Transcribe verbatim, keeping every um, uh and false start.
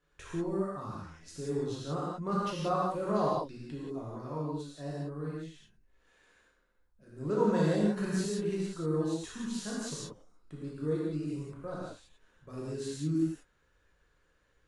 To her eyes there was not much about Ferralti to arouse admiration, and the little man considered his girls too sensible to be greatly impressed by this youth